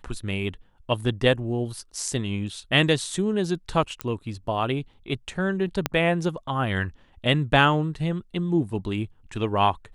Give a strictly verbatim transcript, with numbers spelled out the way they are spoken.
was made of the dead wolf's sinews, and as soon as it touched Loki's body, it turned into bands of iron and bound him immovably to the rock.